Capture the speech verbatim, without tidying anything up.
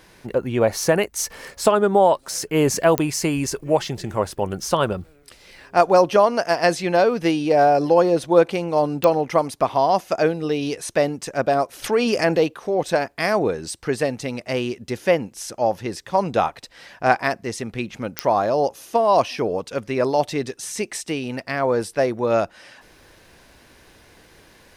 At the U S Senate, Simon Marks is L B C's Washington correspondent. Simon. Uh, well, John, as you know, the uh, lawyers working on Donald Trump's behalf only spent about three and a quarter hours presenting a defense of his conduct uh, at this impeachment trial, far short of the allotted sixteen hours they were